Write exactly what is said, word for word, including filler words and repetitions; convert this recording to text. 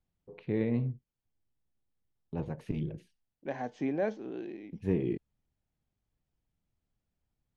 que las axilas. Las axilas, uy, Sí,